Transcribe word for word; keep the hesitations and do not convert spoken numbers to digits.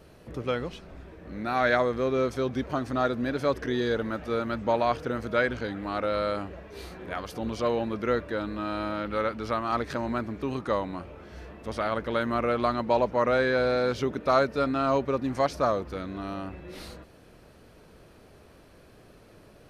Op de vleugels? Nou ja, we wilden veel diepgang vanuit het middenveld creëren met, uh, met ballen achter hun verdediging. Maar uh, ja, we stonden zo onder druk en uh, daar, daar zijn we eigenlijk geen moment aan toegekomen. Het was eigenlijk alleen maar uh, lange ballen paré, uh, zoek het uit en uh, hopen dat hij hem vasthoudt. En, uh,